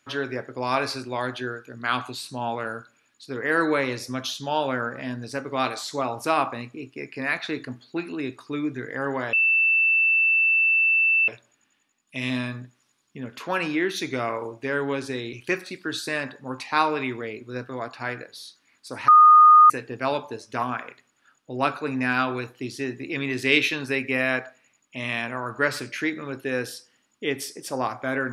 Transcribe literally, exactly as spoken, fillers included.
the epiglottis is larger, their mouth is smaller, so their airway is much smaller, and this epiglottis swells up, and it, it can actually completely occlude their airway. And you know, twenty years ago, there was a fifty percent mortality rate with epiglottitis. So half that developed this died. Well, luckily now with these the immunizations they get and our aggressive treatment with this, it's it's a lot better.